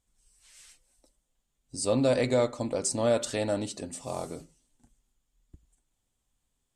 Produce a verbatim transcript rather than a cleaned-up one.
Sonderegger kommt als neuer Trainer nicht in Frage.